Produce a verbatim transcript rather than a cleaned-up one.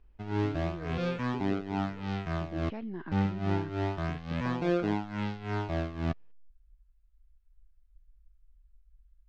Изначально оттуда